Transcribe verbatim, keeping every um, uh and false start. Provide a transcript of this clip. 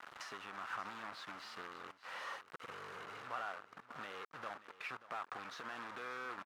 J'ai ma famille en Suisse et, et voilà. Mais donc je pars pour une semaine ou deux, ou